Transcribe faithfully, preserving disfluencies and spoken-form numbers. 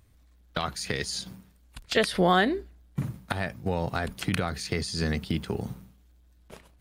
docs case. Just one? I had, well, I have two docs cases and a key tool.